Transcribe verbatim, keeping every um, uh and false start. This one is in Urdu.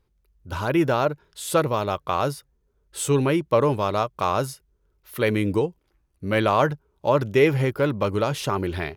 دھاری دار سر والا قاز، سرمئی پروں والا قاز، فلیمنگو، میلارڈ اور دیوہیکل بگلا شامل ہیں۔